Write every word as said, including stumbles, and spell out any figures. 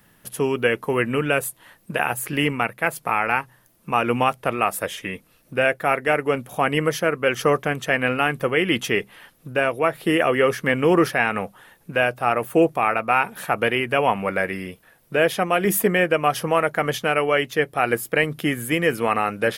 څو د کووډ نولس د اصلي مرکز په اړه معلومات ترلاسه شي. د کارګر ګوند پخوانی مشر بل شورټن چینل ناین ته ویلي چې د غوښې او یو شمېر نورو شیانو د تعرفو په اړه به خبرې دوام ولري. د شمالي سیمې د ماشومانو کمشنر وایي چې په السپرینګ کې ځینې ځوانان د